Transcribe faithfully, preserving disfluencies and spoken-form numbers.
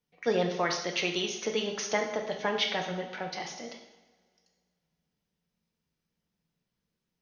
enforced the treaties to the extent that the French government protested.